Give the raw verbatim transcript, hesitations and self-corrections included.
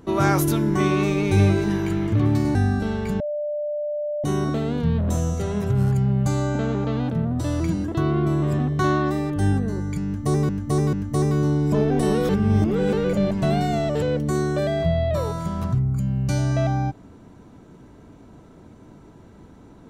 Last of me.